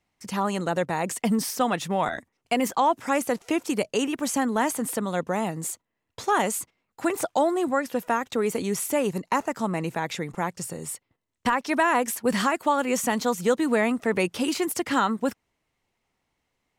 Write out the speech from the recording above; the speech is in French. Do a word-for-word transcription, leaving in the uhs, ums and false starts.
Italian leather bags, and so much more. And is all priced at fifty to eighty percent less than similar brands. Plus, Quince only works with factories that use safe and ethical manufacturing practices. Pack your bags with high-quality essentials you'll be wearing for vacations to come with